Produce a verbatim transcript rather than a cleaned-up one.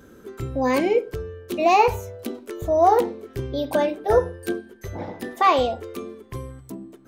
one plus four equal to five.